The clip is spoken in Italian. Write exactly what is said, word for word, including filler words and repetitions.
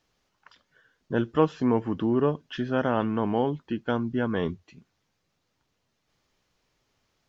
Nel prossimo futuro ci saranno molti cambiamenti.